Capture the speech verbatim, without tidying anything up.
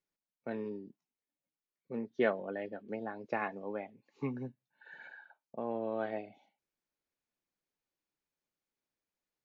มัน มันเกี่ยวอะไรกับไม่ล้างจานวะแหวน โอ๊ย